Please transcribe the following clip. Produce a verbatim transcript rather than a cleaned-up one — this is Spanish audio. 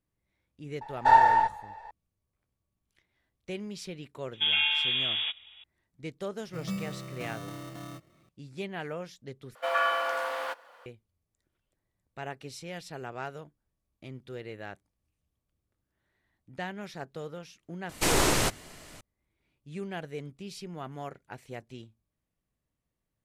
y de tu amado Hijo. Ten misericordia, Señor, de todos los que has creado, y llénalos de tu fe, para que seas alabado en tu heredad. Danos a todos una fe y un ardentísimo amor hacia ti,